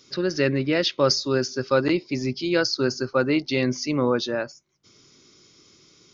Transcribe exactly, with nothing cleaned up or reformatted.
طول زندگیش با سوء استفاده فیزیکی یا سوء استفاده جنسی مواجه است.